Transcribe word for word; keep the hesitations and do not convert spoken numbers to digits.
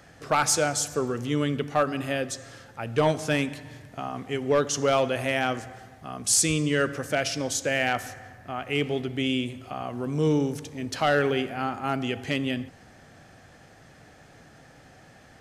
process for reviewing department heads. I don't think um, it works well to have um, senior professional staff uh, able to be uh, removed entirely uh, on the opinion.